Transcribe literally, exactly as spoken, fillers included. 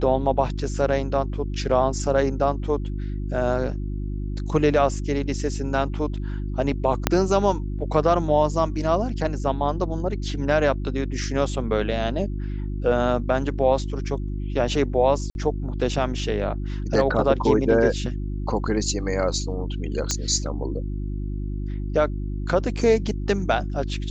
Dolmabahçe Sarayı'ndan tut, Çırağan Sarayı'ndan tut, e, Kuleli Askeri Lisesi'nden tut. Hani baktığın zaman bu kadar muazzam binalar ki hani zamanında bunları kimler yaptı diye düşünüyorsun böyle yani. E, bence Boğaz turu çok yani şey Boğaz çok muhteşem bir şey ya. Bir hani o kadar gemili geçişi. Kokoreç yemeği aslında unutmayacaksın İstanbul'da. Ya Kadıköy'e gittim ben açıkçası.